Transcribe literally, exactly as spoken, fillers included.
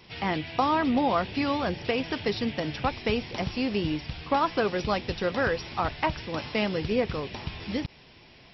and far more fuel and space efficient than truck-based S U Vs. Crossovers like the Traverse are excellent family vehicles. This